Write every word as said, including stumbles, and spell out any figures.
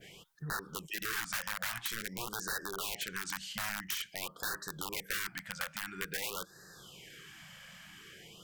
the videos that you're watching, the movies that you're watching has a huge uh, part to do with that, because at the end of the day, like,